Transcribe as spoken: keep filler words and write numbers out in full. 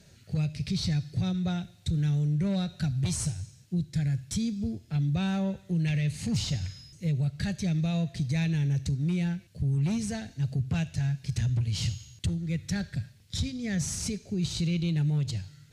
kuhakikisha kwamba tunaondoa kabisa utaratibu ambao unarefusha e, wakati ambao kijana anatumia kuuliza na kupata kitambulisho. Tungetaka chini ya siku ishirini na moja